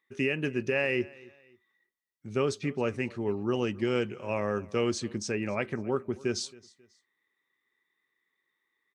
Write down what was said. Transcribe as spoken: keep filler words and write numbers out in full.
At the end of the day, those people I think who are really good are those who can say, you know, I can work with this